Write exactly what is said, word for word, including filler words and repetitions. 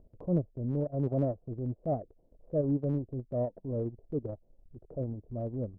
Coniston, nor anyone else was in sight, save Anita's dark-robed figure, which came into my room.